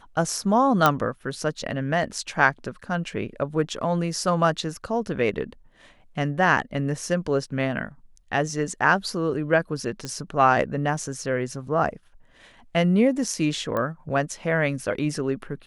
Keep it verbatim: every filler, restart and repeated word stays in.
a small number for such an immense tract of country of which only so much is cultivated, and that in the simplest manner, as is absolutely requisite to supply the necessaries of life, and near the seashore, whence herrings are easily procured,